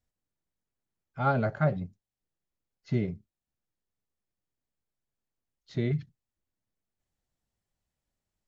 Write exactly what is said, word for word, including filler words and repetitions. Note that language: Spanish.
Ah, en la calle. Sí, sí.